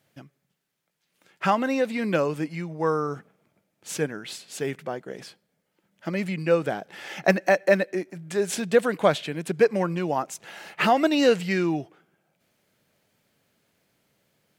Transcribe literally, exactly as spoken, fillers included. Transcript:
him. How many of you know that you were sinners saved by grace? How many of you know that? And, and it's a different question. It's a bit more nuanced. How many of you